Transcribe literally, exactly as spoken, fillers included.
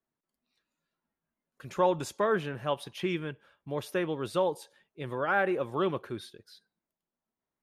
Controlled dispersion helps achieving more stable results in variety of room acoustics.